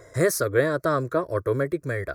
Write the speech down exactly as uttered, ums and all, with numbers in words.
हें सगळें आतां आमकां ऑटोमॅटिक मेळटा.